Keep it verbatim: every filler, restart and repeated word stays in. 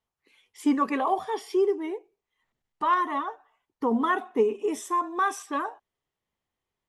sino que la hoja sirve para tomarte esa masa